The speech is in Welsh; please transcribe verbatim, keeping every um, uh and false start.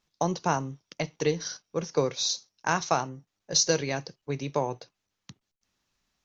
Ond pan, edrych, wrth gwrs, a phan, ystyried wedi bod.